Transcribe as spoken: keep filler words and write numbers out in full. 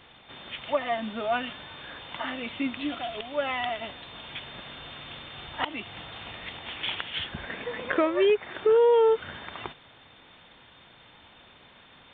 Ouais, Enzo, allez. Allez, c'est dur. Ouais. Allez. Comme il court.